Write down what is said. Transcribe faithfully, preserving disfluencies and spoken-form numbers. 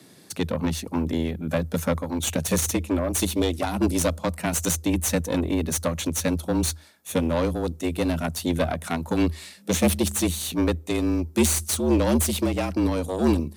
Es geht auch nicht um die Weltbevölkerungsstatistik. neunzig Milliarden, dieser Podcast des D Z N E, des Deutschen Zentrums für neurodegenerative Erkrankungen, beschäftigt sich mit den bis zu neunzig Milliarden Neuronen,